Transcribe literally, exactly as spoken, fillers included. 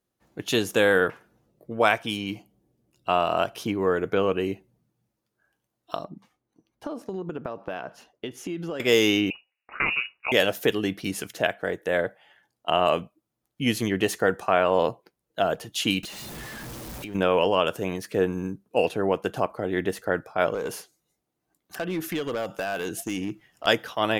which is their wacky uh, keyword ability. Um, tell us a little bit about that. It seems like a again a fiddly piece of tech right there. Uh, using your discard pile uh, to cheat, even though a lot of things can alter what the top card of your discard pile is. How do you feel about that as the iconic